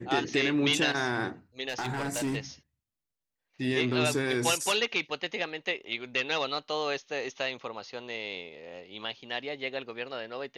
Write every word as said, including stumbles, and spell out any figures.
Ah, sí, tiene mucha... Minas, minas Ajá, importantes. Sí. Sí, entonces... Pon, ponle que hipotéticamente, y de nuevo, ¿no? Todo este, esta información eh, imaginaria llega al gobierno de nuevo y te